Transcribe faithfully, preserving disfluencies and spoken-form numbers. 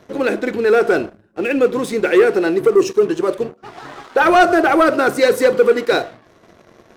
لا يحتركون لاتن أنا علم دروسين دعياتنا نفلوا شكرا تجباتكم دعواتنا دعواتنا سياسية متفلكة